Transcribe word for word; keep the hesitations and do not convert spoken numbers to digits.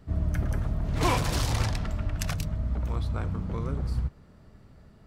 More sniper bullets.